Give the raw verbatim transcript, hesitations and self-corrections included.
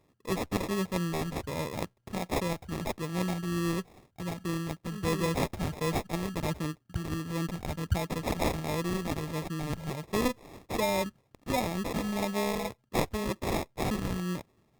especially for menstrual, like preferential masculinity, about being like the biggest, toughest dude, but I think bleeds into other parts of society that is just not healthy. So, yeah, I'm never supposed to